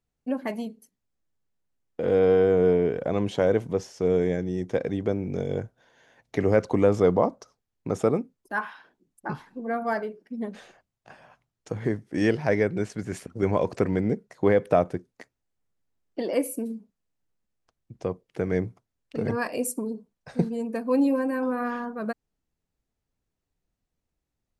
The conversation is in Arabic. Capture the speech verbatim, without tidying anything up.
له حديد. آه، انا مش عارف، بس آه، يعني تقريبا آه، كيلوهات كلها زي بعض مثلا. صح. صح، برافو عليك. طيب ايه الحاجة الناس بتستخدمها اكتر منك وهي بتاعتك؟ الاسم. طب تمام. اللي هو تمام. اسمي، بيندهوني وانا ما ما